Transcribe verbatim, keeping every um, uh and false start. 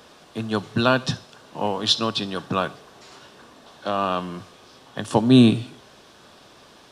in your blood or it's not in your blood. Um, and for me,